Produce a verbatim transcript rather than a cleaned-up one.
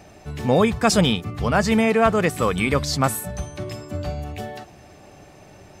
もう一箇所に同じメールアドレスを入力します。